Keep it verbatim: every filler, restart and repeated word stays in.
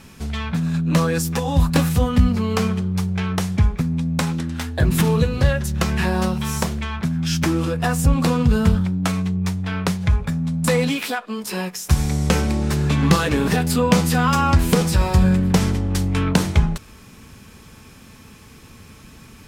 Neues Buch gefunden, empfohlen mit Herz, spüre es im Grunde. Daily Klappentext, meine Rettung Tag für Tag.